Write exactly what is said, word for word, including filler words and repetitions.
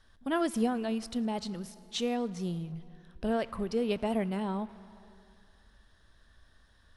When I was young, I used to imagine it was Geraldine, but I like Cordelia better now.